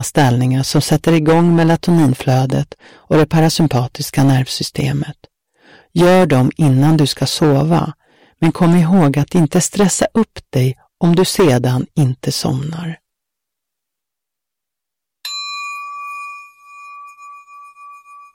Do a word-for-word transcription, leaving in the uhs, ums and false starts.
ställningar som sätter igång melatoninflödet och det parasympatiska nervsystemet. Gör dem innan du ska sova, men kom ihåg att inte stressa upp dig om du sedan inte somnar.